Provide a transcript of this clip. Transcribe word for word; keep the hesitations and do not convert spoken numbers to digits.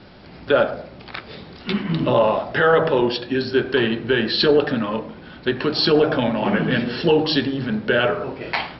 that uh, Parapost is that they, they silicone, they put silicone on it and floats it even better. Okay.